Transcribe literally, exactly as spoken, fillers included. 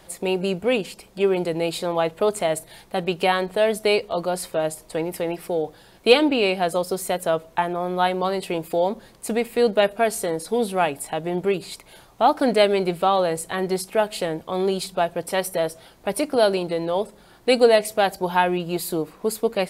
may be breached during the nationwide protest that began Thursday, August first, twenty twenty-four. The N B A has also set up an online monitoring form to be filled by persons whose rights have been breached. While condemning the violence and destruction unleashed by protesters, particularly in the north, legal expert Buhari Yusuf, who spoke